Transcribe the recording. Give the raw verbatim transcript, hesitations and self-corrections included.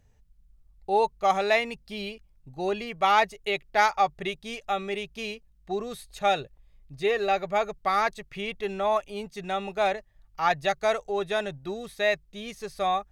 ओ कहलनि कि गोलीबाज एकटा अफ्रीकी अमेरिकी पुरुष छल, जे लगभग पाँच फीट नओ इञ्च नमगर आ जकर ओजन दू सए तीस सँ